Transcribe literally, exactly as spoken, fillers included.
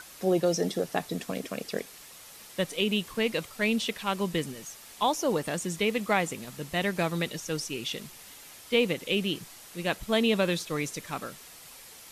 fully goes into effect in twenty twenty-three. That's A D Quigg of Crain's Chicago Business. Also with us is David Greising of the Better Government Association. David, A D, we got plenty of other stories to cover.